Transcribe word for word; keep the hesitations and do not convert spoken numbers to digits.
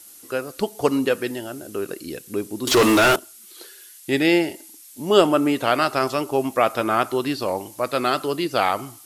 ก็ทุกคนจะเป็นอย่างนั้นโดยละเอียดโดยปุถุชนนะทีนี้เมื่อมันมีฐานะทางสังคมปรารถนาตัวที่สองปรารถนาตัวที่สาม